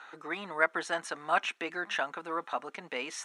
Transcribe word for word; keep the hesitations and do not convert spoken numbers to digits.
Green represents a much bigger chunk of the Republican base